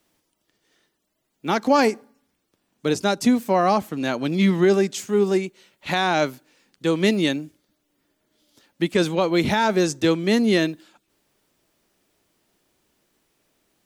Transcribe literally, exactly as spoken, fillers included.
Not quite, but it's not too far off from that when you really, truly have dominion. Because what we have is dominion